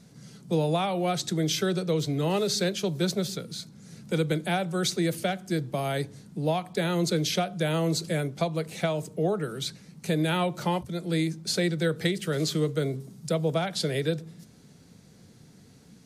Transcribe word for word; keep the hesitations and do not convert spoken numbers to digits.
will allow us to ensure that those non-essential businesses that have been adversely affected by lockdowns and shutdowns and public health orders can now confidently say to their patrons who have been double vaccinated,